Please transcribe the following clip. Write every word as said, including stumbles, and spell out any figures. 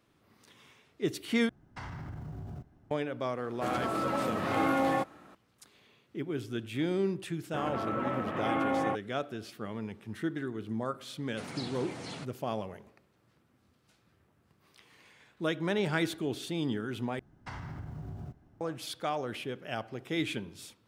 It's cute point about our lives. It was the June two thousand Reader's Digest that I got this from, and the contributor was Mark Smith, who wrote the following. Like many high school seniors, my college scholarship applications.